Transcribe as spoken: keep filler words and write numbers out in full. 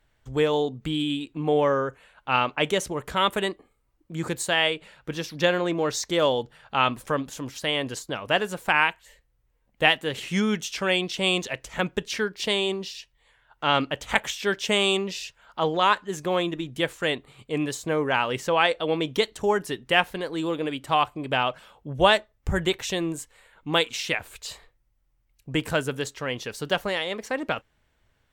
will be more, um, I guess, more confident, you could say, but just generally more skilled um, from, from sand to snow. That is a fact. That's a huge terrain change, a temperature change, um, a texture change. A lot is going to be different in the snow rally. So I, when we get towards it, definitely we're going to be talking about what predictions might shift because of this terrain shift. So definitely I am excited about it.